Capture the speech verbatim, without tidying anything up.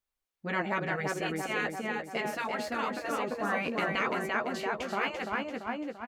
We don't have the receipts yet. And so we're still open this inquiry, and that was that was trying to